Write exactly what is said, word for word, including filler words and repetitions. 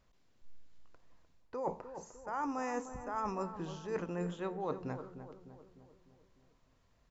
топ самое самых жирных животных